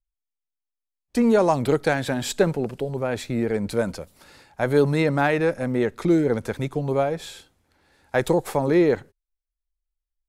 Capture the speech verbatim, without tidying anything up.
Tien jaar lang drukte hij zijn stempel op het onderwijs hier in Twente. Hij wil meer meiden en meer kleur in het techniekonderwijs. Hij trok van leer